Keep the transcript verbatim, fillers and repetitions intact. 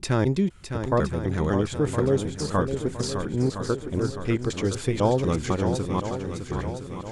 Time to time time however for fillers with cards with certain papers just fit all the functions of models.